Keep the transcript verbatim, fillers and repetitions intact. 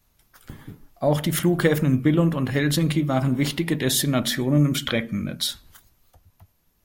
Auch die Flughäfen in Billund und Helsinki waren wichtige Destinationen im Streckennetz.